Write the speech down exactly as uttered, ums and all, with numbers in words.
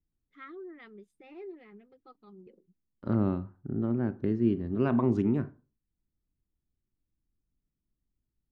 tháo nó ra, mày xé nó ra nó mới có công dụng. Ờ, nó là cái gì này? Nó là băng dính à?